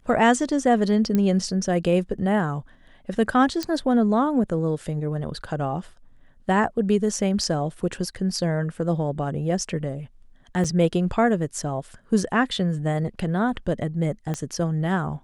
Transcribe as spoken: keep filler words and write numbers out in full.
For as it is evident in the instance I gave but now, if the consciousness went along with the little finger when it was cut off, that would be the same self which was concerned for the whole body yesterday, as making part of itself, whose actions then it cannot but admit as its own now.